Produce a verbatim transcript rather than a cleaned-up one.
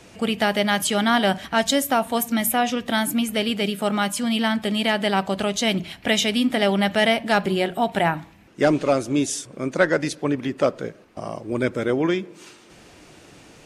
Securitate națională. Acesta a fost mesajul transmis de liderii formațiunii la întâlnirea de la Cotroceni. Președintele U N P R, Gabriel Oprea. I-am transmis întreaga disponibilitate a U N P R-ului